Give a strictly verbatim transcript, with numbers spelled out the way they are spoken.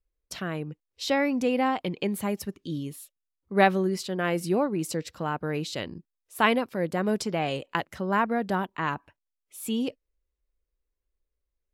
time, sharing data and insights with ease. Revolutionize your research collaboration. Sign up for a demo today at Collabora dot app. See